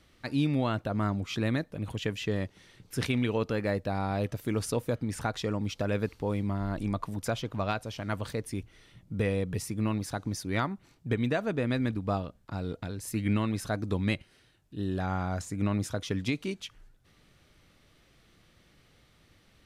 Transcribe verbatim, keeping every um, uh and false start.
האם הוא ההתאמה המושלמת? אני חושב שצריכים לראות רגע את, ה, את הפילוסופיית משחק שלו משתלבת פה עם, ה, עם הקבוצה שכבר רצה שנה וחצי ב, בסגנון משחק מסוים. במידה ובאמת מדובר על, על סגנון משחק דומה לסגנון משחק של ג'יקיץ',